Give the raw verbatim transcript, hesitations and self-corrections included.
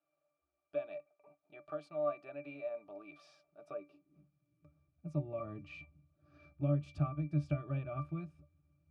Bennett, your personal identity and beliefs. That's like, that's a large, large topic to start right off with.